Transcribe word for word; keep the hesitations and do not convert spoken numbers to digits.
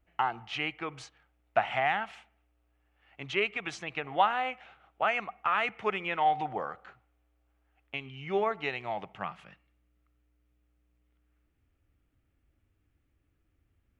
on Jacob's behalf. And Jacob is thinking, why, why am I putting in all the work and you're getting all the profit?